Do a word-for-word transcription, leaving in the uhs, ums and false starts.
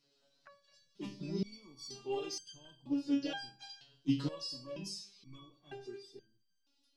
It kneels the boys talk with the desert, because the winds know everything.